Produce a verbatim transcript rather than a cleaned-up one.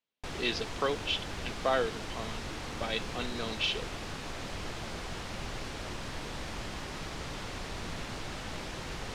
is approached and fired upon by an unknown ship.